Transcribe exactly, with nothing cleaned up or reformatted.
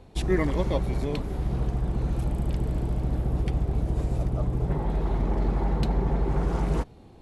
Ik speel er nog wat af, dus uh...